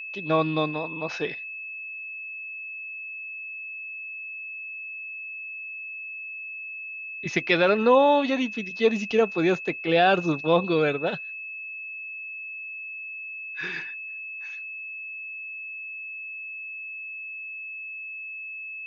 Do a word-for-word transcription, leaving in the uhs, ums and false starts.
No, no, no, no sé. Y se quedaron, no, ya ni, ya ni siquiera podías teclear, supongo, ¿verdad?